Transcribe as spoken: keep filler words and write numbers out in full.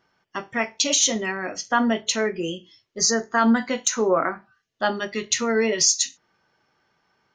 A practitioner of thaumaturgy is a thaumaturg, thaumaturgist.